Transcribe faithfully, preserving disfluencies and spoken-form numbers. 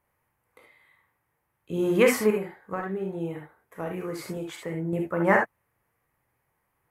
И если в Армении творилось нечто непонятное,